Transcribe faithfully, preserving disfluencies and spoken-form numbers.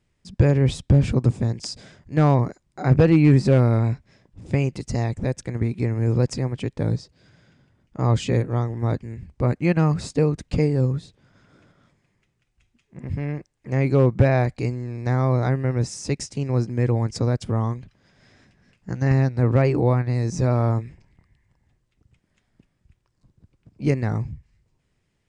It's better special defense. No, I better use uh feint attack. That's gonna be a good move. Let's see how much it does. Oh shit, wrong button. But you know, still K Os. Mhm. Now you go back, and now I remember sixteen was the middle one, so that's wrong. And then the right one is um. You know.